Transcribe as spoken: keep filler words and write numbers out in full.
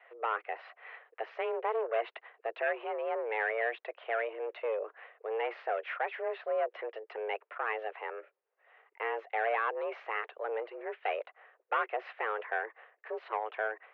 Bacchus, the same that he wished the Tyrrhenian mariners to carry him to, when they so treacherously attempted to make prize of him. As Ariadne sat lamenting her fate, Bacchus found her, consoled her,